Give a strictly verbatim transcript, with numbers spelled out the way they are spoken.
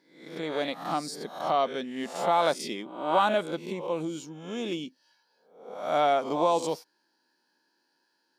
when it comes to carbon neutrality. One of the people who's really uh, the world's